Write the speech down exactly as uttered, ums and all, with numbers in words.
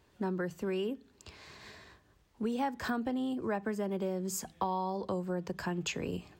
Number three, we have company representatives all over the country.